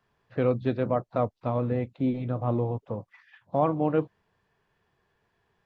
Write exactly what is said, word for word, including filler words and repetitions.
ফেরত যেতে পারতাম তাহলে কি না ভালো হতো। আমার মনে